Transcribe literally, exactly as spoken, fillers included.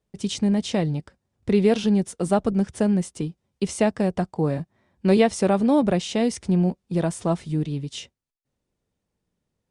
Типичный начальник, приверженец западных ценностей и всякое такое, но я все равно обращаюсь к нему, Ярослав Юрьевич.